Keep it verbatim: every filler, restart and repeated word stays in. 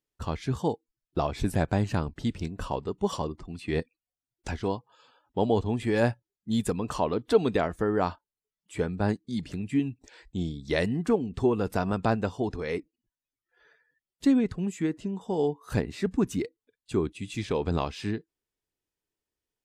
考试后，老师在班上批评考得不好的同学。他说：某某同学，你怎么考了这么点分啊？全班一平均，你严重拖了咱们班的后腿。这位同学听后很是不解，就举起手问老师：